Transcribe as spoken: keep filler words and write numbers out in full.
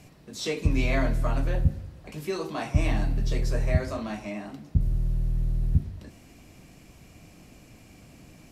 It's shaking the air in front of it. I can feel it with my hand. It shakes the hairs on my hand.